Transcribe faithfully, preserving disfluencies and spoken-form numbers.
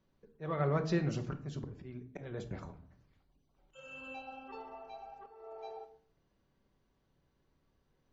Eva Galvache nos ofrece su perfil en el espejo.